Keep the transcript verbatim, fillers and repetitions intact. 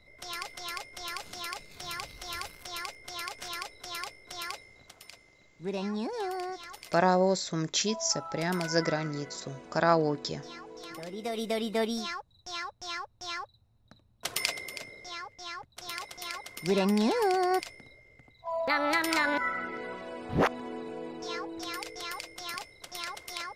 Паровоз умчится прямо за границу. Караоке.